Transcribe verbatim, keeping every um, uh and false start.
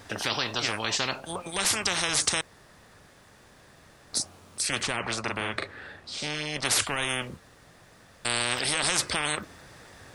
And Philly does yeah. a voice in it. L- listen to his ten few chapters of the book. He described uh, his parent.